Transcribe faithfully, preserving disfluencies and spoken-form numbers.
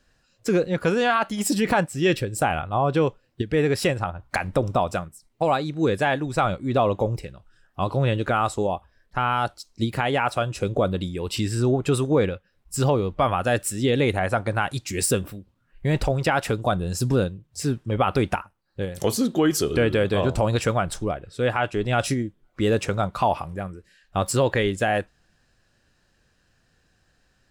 这个可是因为他第一次去看职业拳赛啦，然后就也被这个现场感动到这样子。后来伊布也在路上有遇到了宫田哦，然后宫田就跟他说啊，他离开亚川拳馆的理由其实就是为了之后有办法在职业擂台上跟他一决胜负，因为同一家拳馆的人是不能是没办法对打，对，哦是规则的，对对对、哦，就同一个拳馆出来的，所以他决定要去别的拳馆靠行这样子，然后之后可以在